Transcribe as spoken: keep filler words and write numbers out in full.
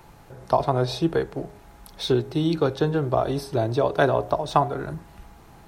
岛上的西北部，是第一个真正把伊斯兰教带到岛上的人。